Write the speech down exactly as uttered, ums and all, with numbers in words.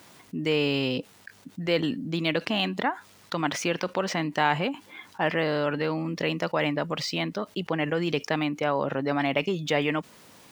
de, del dinero que entra, tomar cierto porcentaje, alrededor de un treinta a cuarenta por ciento, y ponerlo directamente a ahorro, de manera que ya yo no